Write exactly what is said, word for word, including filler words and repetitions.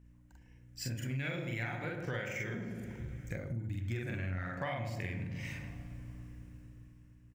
Since we know the outlet pressure that would be given in our problem statement,